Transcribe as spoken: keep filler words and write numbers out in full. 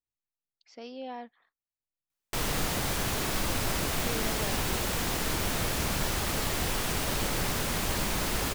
सही है यार। खेलने जाएंगे।